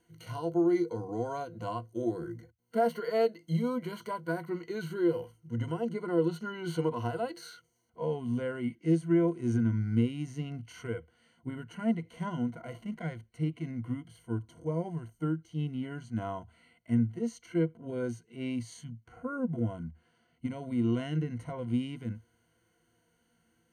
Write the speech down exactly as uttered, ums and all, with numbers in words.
calvary aurora dot org. Pastor Ed, you just got back from Israel. Would you mind giving our listeners some of the highlights? Oh, Larry, Israel is an amazing trip. We were trying to count. I think I've taken groups for twelve or thirteen years now, and this trip was a superb one. You know, we land in Tel Aviv, and